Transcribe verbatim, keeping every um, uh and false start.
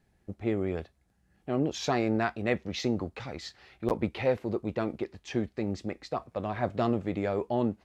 period. Now, I'm not saying that in every single case. You've got to be careful that we don't get the two things mixed up, but I have done a video on